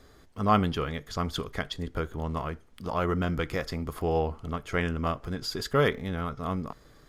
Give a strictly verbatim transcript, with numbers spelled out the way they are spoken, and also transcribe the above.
and I'm enjoying it because I'm sort of catching these Pokemon that I that I remember getting before and like training them up, and it's it's great. You know, I'm